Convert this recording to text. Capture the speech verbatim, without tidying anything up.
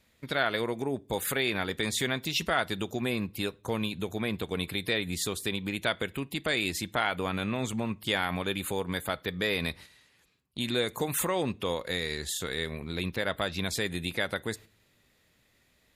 Centrale Eurogruppo frena le pensioni anticipate, documenti con i, documento con i criteri di sostenibilità per tutti i paesi, Padoan, non smontiamo le riforme fatte bene. Il confronto, è, è l'intera pagina sei dedicata a questo.